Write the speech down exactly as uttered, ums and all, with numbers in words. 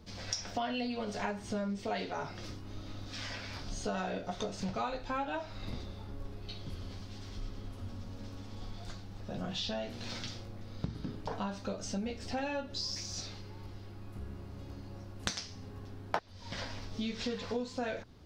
Finally, you want to add some flavour. So I've got some garlic powder. Then I shake. I've got some mixed herbs. You could also